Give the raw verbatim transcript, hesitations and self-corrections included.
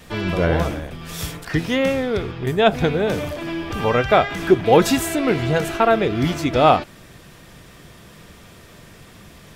네. 그게 왜냐하면은 뭐랄까 그 멋있음을 위한 사람의 의지가